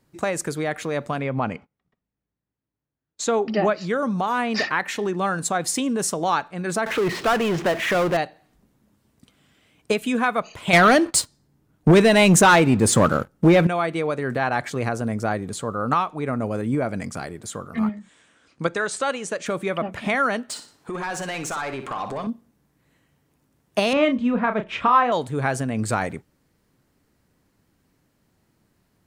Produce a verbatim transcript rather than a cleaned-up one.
plays because we actually have plenty of money. So yes. what your mind actually learns, so I've seen this a lot, and there's actually studies that show that if you have a parent with an anxiety disorder, we have no idea whether your dad actually has an anxiety disorder or not. We don't know whether you have an anxiety disorder or not. Mm-hmm. But there are studies that show if you have a okay. parent who has an anxiety problem and you have a child who has an anxiety